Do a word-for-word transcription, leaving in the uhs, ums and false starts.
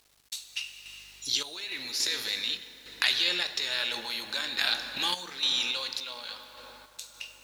Yoweri Museveni aye latelo lobo Uganda ma ori loch loyo